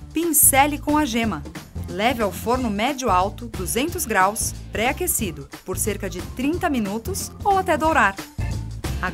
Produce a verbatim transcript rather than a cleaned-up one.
Pincele com a gema. Leve ao forno médio-alto, duzentos graus, pré-aquecido, por cerca de trinta minutos ou até dourar.